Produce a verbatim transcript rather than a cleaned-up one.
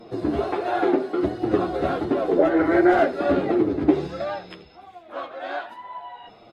Wait a minute.